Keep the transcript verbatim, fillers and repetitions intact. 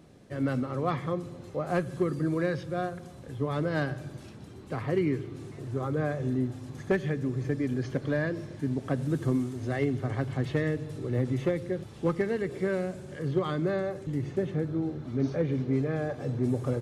أمام أرواحهم. وأذكر بالمناسبة زعماء تحرير، الزعماء اللي استشهدوا في سبيل الاستقلال، في مقدمتهم الزعيم فرحات حشاد والهادي شاكر، وكذلك الزعماء اللي استشهدوا من أجل بناء الديمقراطية.